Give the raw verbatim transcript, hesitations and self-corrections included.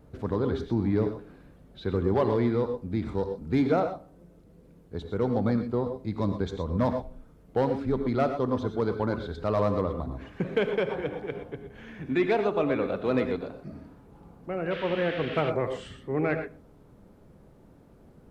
Fuera del estudio, se lo llevó al oído, dijo, diga, esperó un momento y contestó, no, Poncio Pilato no se puede poner, se está lavando las manos. Ricardo Palmerola, tu anécdota. Bueno, yo podría contar dos. Una